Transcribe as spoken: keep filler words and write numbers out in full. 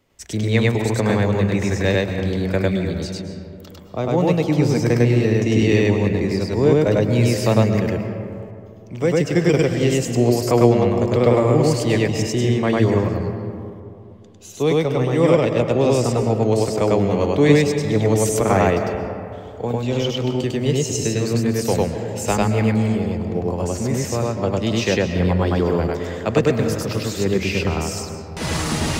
Schimiem whose I wanna be the guy in community. I wanna kill the community, I wanna be the black, одни из фан-игр. В этих играх есть босс колонн, которого русские крестили майором. Стойка майора — это поза самого босса колонного, то есть его спрайт. Он держит руки вместе с серьезным лицом. Сам мем не имеет глубокого смысла, в отличие от мема майора. Об этом я расскажу в следующий раз.